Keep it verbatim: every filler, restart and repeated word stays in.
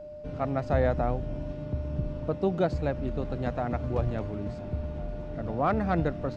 Karena saya tahu petugas lab itu ternyata anak buahnya Bu Lisa. Dan one hundred percent